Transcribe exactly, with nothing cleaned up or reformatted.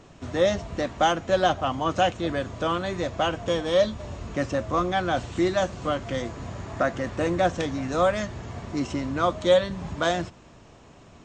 De, de parte de la famosa Gibertona y de parte de él, que se pongan las pilas para que, para que tenga seguidores, y si no quieren, vayan.